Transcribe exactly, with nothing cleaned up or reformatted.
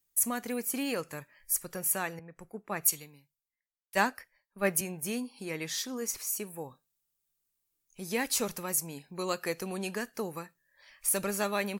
осматривать риэлтор с потенциальными покупателями. Так в один день я лишилась всего. Я, черт возьми, была к этому не готова. С образованием